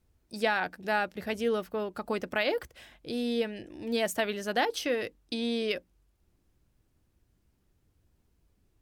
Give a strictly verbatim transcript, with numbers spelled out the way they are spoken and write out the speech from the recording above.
я, когда приходила в какой-то проект, и мне ставили задачу, и